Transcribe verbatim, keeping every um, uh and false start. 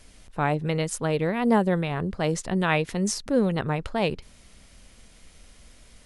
Five minutes later, another man placed a knife and spoon at my plate.